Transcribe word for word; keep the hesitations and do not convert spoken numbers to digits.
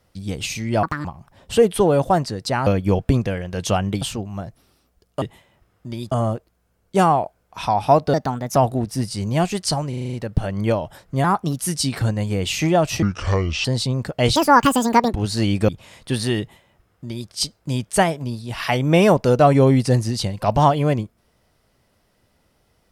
也需要帮忙。所以作为患者家呃有病的人的专利属们，呃，你呃要好好的懂得照顾自己，你要去找你的朋友，你要你自己可能也需要去看身心科。哎，先说看身心科并不是一个，就是你你在你还没有得到忧郁症之前，搞不好因为你